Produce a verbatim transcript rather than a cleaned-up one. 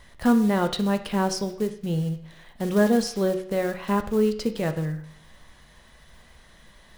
Come now to my castle with me, and let us live there happily together."